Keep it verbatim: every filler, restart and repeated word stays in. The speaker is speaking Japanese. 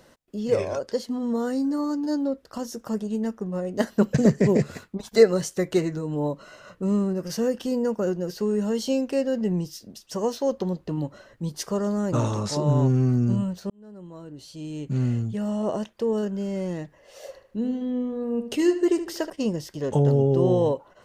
いやー、映画。私もマイナーなの、数限りなくマイナーなものを見てましたけれども、うん、なんか最近なんかなそういう配信系ので見つ探そうと思っても見つからないなとああ、そ、うーか、うん。ん、そんなのもあるし、うん。いやー、あとはね、うーん、キューブリック作品が好きだったのおー。と、